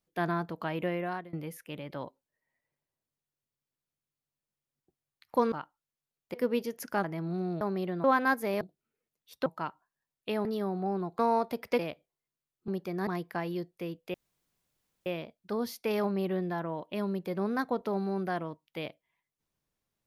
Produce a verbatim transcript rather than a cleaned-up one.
たなとか色々あるんですけれど。こんが、テク美術館でもを見るのはなぜ、人か絵をに思うののテクテ見てな毎回言っていて、え、どうして絵を見るんだろう、絵を見てどんなことを思うんだろうって